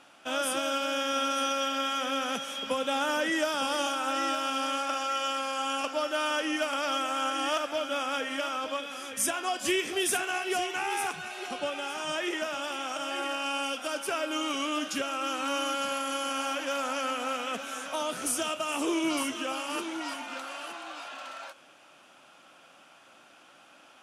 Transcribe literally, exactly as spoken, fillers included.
بنايا بنايا بنايا زنا جیغ میزنن یا نه بنايا قتلوك آخ ذبحوك